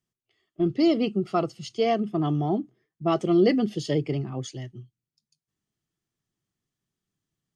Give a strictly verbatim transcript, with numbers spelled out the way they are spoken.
In pear wiken foar it ferstjerren fan har man waard der in libbensfersekering ôfsletten.